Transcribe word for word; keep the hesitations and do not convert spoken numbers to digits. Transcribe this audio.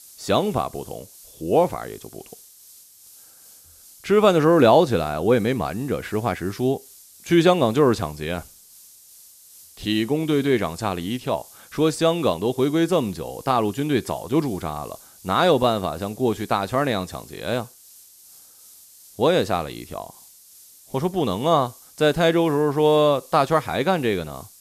想法不同，活法也就不同。吃饭的时候聊起来，我也没瞒着，实话实说，去香港就是抢劫。体工队队长吓了一跳，说香港都回归这么久，大陆军队早就驻扎了，哪有办法像过去大圈那样抢劫呀？我也吓了一跳，我说不能啊，在台州时候说大圈还干这个呢，